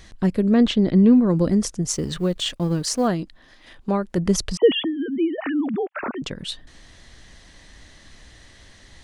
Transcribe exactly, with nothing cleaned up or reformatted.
I could mention innumerable instances which, although slight, mark the disposition of these admirable characters.